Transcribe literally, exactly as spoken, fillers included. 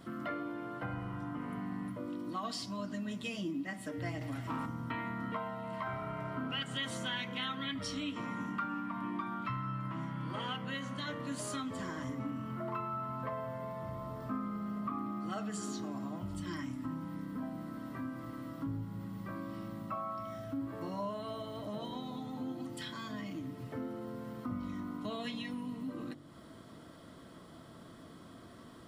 Lost more than we gained. That's a bad one. But this I guarantee. Love is not good sometime. Love is for all time. All time for you.